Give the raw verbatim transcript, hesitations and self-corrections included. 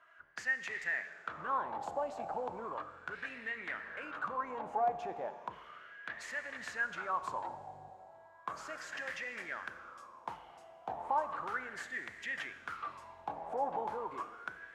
Senjite. nine spicy cold noodle. Rabin Nenya. eight Korean fried chicken. seven samgyeopsal. six jjajangmyeon. five Korean stew, jjigae. four bulgogi.